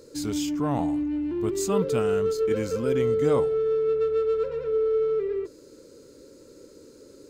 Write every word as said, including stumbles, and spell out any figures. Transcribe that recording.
is strong, but sometimes it is letting go.